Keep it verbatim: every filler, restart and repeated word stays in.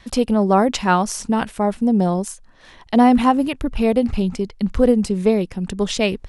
taken a large house not far from the mills, and I am having it prepared and painted and put into very comfortable shape.